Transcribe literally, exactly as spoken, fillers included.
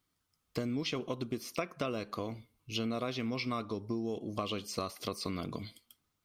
"Ten musiał odbiec tak daleko, że na razie można go było uważać za straconego."